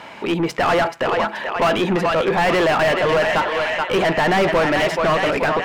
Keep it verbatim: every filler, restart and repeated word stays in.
ihmisten ajattelua, vaan ihmiset on yhä edelleen ajatellut, että eihän tämä näin voi mennä, sitten on alkanut ikään kuin